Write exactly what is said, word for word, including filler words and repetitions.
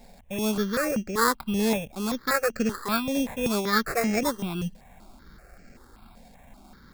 It was a very black night, and my father could finally see the rocks ahead of him.